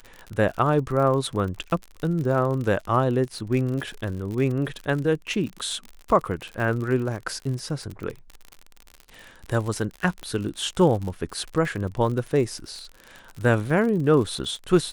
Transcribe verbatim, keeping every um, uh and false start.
Their eyebrows went up and down, their eyelids winked and winked, and their cheeks puckered and relaxed incessantly. There was an absolute storm of expression upon their faces. Their very noses twisted